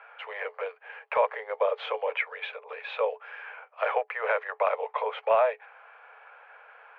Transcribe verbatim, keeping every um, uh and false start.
as we have been talking about so much recently. So I hope you have your Bible close by.